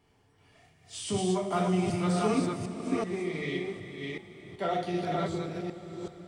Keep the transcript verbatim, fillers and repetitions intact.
Su administración, eh, eh, cada quien tiene su